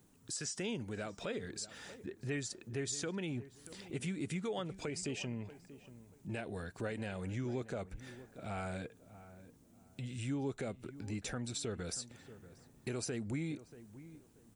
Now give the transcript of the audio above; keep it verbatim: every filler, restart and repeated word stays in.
sustain without players. There's there's so many. If you if you go on the PlayStation Network right now and you look up uh, you look up the terms of service, it'll say we